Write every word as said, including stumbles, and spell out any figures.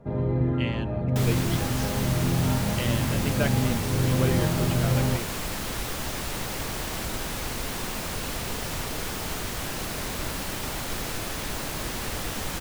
and play defense. And I think that can be improved whether you're coaching out like me.